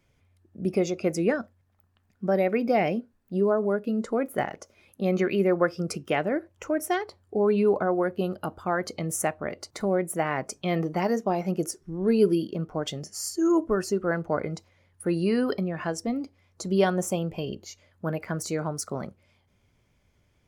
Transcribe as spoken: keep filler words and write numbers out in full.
because your kids are young. But every day you are working towards that. And you're either working together towards that, or you are working apart and separate towards that. And that is why I think it's really important, super, super important for you and your husband to be on the same page when it comes to your homeschooling.